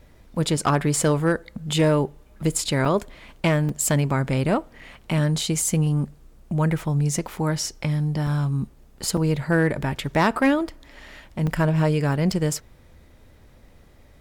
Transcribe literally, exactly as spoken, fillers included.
which is Audrey Silver, Joe Fitzgerald, and Sonny Barbado. And she's singing wonderful music for us. And um, so we had heard about your background and kind of how you got into this.